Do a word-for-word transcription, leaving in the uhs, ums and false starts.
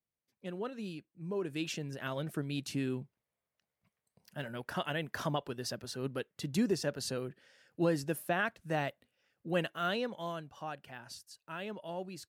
And one of the motivations, Alan, for me to, I don't know, I didn't come up with this episode, but to do this episode was the fact that when I am on podcasts, I am always